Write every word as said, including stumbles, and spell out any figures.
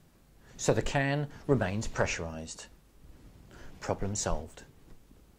So the can remains pressurised. Problem solved.